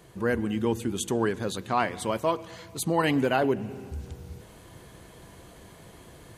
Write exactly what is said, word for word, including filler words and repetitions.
Bread when you go through the story of Hezekiah. So I thought this morning that I would